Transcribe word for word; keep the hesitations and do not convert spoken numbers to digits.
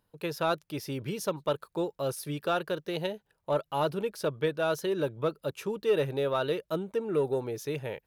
के साथ किसी भी संपर्क को अस्वीकार करते हैं और आधुनिक सभ्यता से लगभग अछूते रहने वाले अंतिम लोगों में से हैं।